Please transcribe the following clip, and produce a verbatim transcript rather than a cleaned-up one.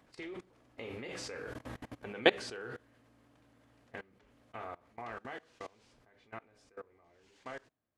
to a mixer. And the mixer and uh, modern microphones, actually not necessarily modern, just microphones,